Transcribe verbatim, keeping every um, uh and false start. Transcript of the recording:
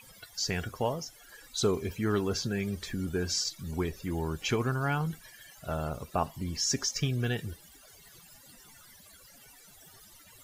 Santa Claus. So if you're listening to this with your children around, uh, about the sixteen minute